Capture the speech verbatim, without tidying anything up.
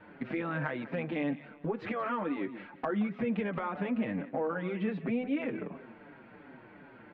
you feeling? How you thinking? What's going on with you? Are you thinking about thinking, or are you just being you?